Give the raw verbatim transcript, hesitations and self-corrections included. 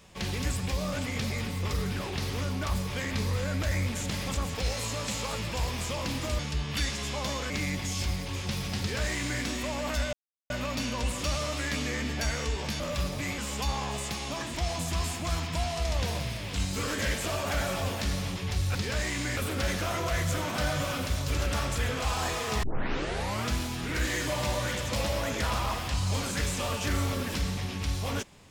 In this burning inferno where nothing remains, as our forces advance on the victory each, aiming for heaven, no serving in hell. These ours, our forces will fall through the gates of hell, aiming to make our way to heaven, to the mountain light. Viva Victoria on the sixth of June.